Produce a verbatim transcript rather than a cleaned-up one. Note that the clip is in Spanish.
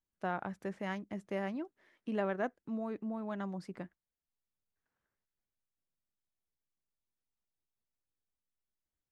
hasta, hasta ese año, este año y la verdad, muy, muy buena música.